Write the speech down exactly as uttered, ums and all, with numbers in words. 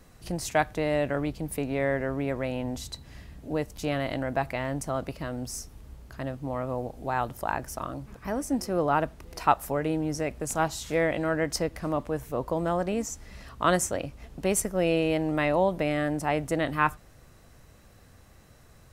constructed or reconfigured or rearranged with Janet and Rebecca until it becomes kind of more of a Wild Flag song. I listened to a lot of top forty music this last year in order to come up with vocal melodies, honestly. Basically, in my old bands, I didn't have